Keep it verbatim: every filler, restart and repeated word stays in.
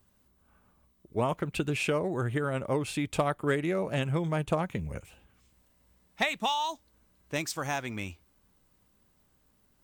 Welcome to the show. We're here on O C Talk Radio, and who am I talking with? Hey, Paul! Thanks for having me.